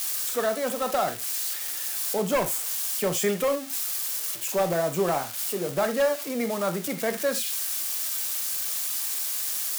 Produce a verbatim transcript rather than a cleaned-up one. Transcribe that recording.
της Κροατίας στο Κατάρ. Ο Τζοφ και ο Σίλτον, σκουάντρα τζούρα και λιοντάρια, είναι οι μοναδικοί παίκτες